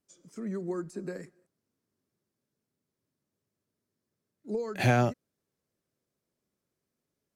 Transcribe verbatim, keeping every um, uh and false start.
Herr,